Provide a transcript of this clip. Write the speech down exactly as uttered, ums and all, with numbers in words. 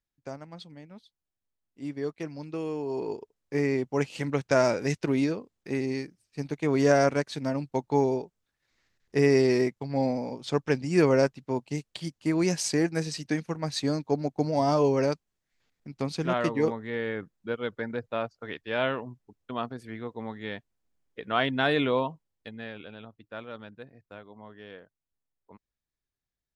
ventana más o menos y veo que el mundo, eh, por ejemplo, está destruido, eh, siento que voy a reaccionar un poco eh, como sorprendido, ¿verdad? Tipo, ¿qué, qué, qué voy a hacer? Necesito información, ¿cómo, cómo hago, ¿verdad? Entonces lo que Claro, yo, como que de repente estás, ok, te voy a dar un poquito más específico, como que eh, no hay nadie luego en el, en el hospital realmente, está como que